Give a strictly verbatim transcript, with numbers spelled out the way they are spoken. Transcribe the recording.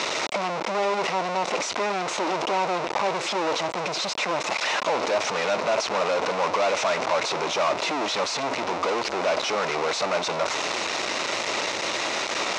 and now you've had enough experience that you've gathered quite a few, which I think is just terrific. Oh, definitely. That, that's one of the, the more gratifying parts of the job, too, is, you know, seeing people go through that journey where sometimes enough